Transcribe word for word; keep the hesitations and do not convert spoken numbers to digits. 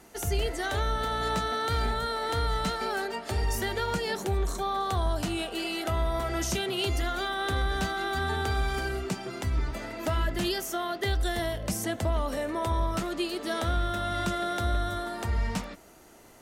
صدای خونخواهی ایران رو شنیدن، وعده صادق سپاه ما رو دیدن.